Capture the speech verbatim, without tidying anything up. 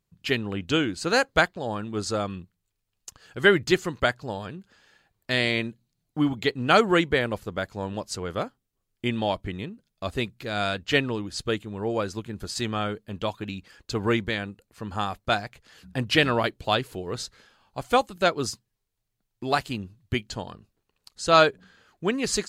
generally do. So that backline was um, a very different backline, and we would get no rebound off the backline whatsoever, in my opinion. I think, uh, generally speaking, we're always looking for Simo and Doherty to rebound from half back and generate play for us. I felt that that was lacking big time. So when your six